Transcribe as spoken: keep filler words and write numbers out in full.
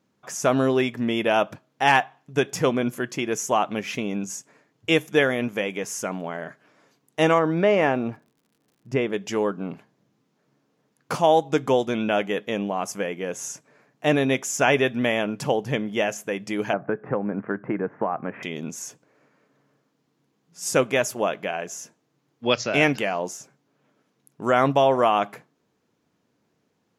Summer League meetup at the Tillman Fertitta slot machines if they're in Vegas somewhere. And our man, David Jordan, called the Golden Nugget in Las Vegas, and an excited man told him, yes, they do have the Tillman Fertitta slot machines. So guess what, guys? What's that? And gals. Roundball Rock